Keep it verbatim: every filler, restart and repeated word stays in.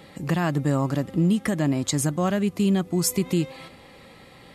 grad Beograd nikada neće zaboraviti i napustiti